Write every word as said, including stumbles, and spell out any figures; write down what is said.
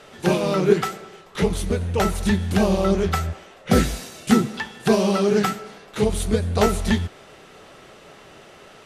Ware, kommst mit auf die Bahre. Hey, du Ware, kommst mit auf die